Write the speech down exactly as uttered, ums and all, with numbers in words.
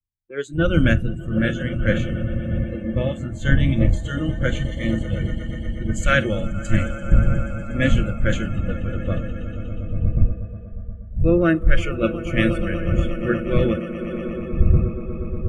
There is another method for measuring pressure that involves inserting an external pressure transmitter through the sidewall of the tank to measure the pressure of the liquid above. Flowline pressure level transmitters work well with it.